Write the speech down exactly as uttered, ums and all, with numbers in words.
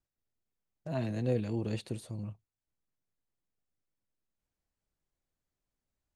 Aynen öyle, uğraştır sonra.